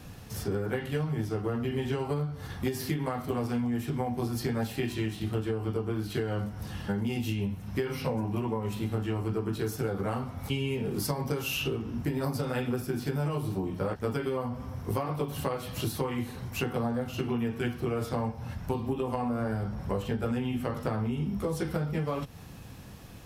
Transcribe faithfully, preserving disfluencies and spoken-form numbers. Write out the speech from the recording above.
region, jest Zagłębie Miedziowe. Jest firma, która zajmuje siódmą pozycję na świecie, jeśli chodzi o wydobycie miedzi, pierwszą lub drugą, jeśli chodzi o wydobycie srebra. I są też pieniądze na inwestycje, na rozwój. Tak? Dlatego warto trwać przy swoich przekonaniach, szczególnie tych, które są podbudowane właśnie danymi faktami i konsekwentnie walczyć.